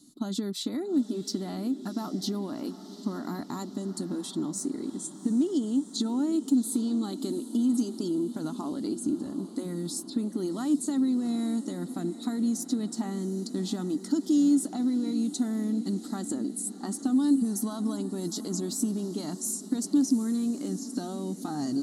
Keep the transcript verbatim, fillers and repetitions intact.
pleasure of sharing with you today about joy for our Advent devotional series. To me, joy can seem like an easy theme for the holiday season. There's twinkly lights everywhere, there are fun parties to attend, there's yummy cookies everywhere you turn, and presents. As someone whose love language is receiving gifts, Christmas morning is so fun.